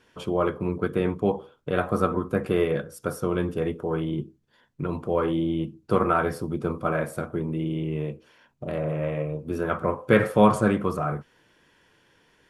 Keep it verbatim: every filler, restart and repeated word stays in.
ci vuole comunque tempo e la cosa brutta è che spesso e volentieri poi non puoi tornare subito in palestra, quindi eh, bisogna proprio per forza riposare.